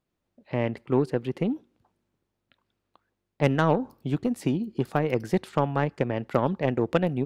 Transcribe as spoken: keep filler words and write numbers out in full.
and close everything. And now you can see if I exit from my command prompt and open a new